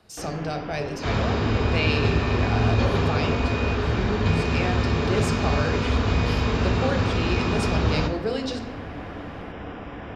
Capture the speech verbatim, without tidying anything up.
summed up by the title. They uh, find clues and discard the port key in this one game. We're really just